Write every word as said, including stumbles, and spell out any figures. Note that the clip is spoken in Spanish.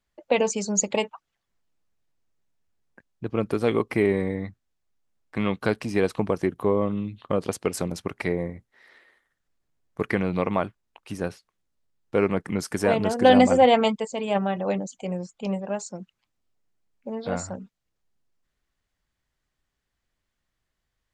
pero sí es un secreto. De pronto es algo que, que nunca quisieras compartir con, con otras personas porque, porque no es normal, quizás. Pero no, no es que sea, no es Bueno, que no sea malo. necesariamente sería malo. Bueno, sí tienes, tienes razón, tienes Ajá. razón.